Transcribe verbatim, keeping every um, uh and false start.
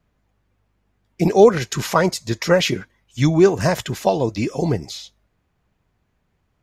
In order to find the treasure, you will have to follow the omens.